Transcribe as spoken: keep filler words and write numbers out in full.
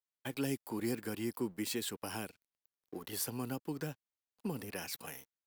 ग्राहकलाई कुरियर गरिएको विशेष उपहार उनीसम्म नपुग्दा म निराश भएँ।